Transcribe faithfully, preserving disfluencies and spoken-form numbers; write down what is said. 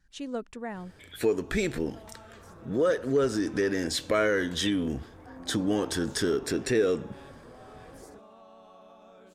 She looked around. For the people, what was it that inspired you to want to, to, to tell